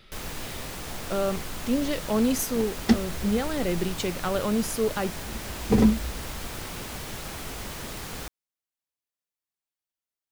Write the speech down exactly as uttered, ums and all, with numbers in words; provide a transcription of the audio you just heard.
Tým, že oni sú nielen rebríček, ale oni sú aj...